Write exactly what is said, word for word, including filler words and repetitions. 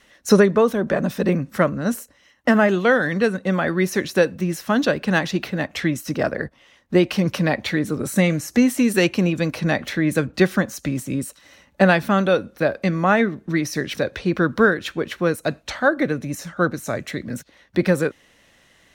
So they both are benefiting from this. And I learned in my research that these fungi can actually connect trees together. They can connect trees of the same species. They can even connect trees of different species. And I found out that in my research that paper birch, which was a target of these herbicide treatments, because it